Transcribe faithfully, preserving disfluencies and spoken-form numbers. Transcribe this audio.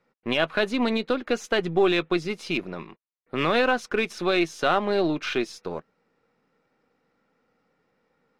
Необходимо не только стать более позитивным, но и раскрыть свои самые лучшие стороны.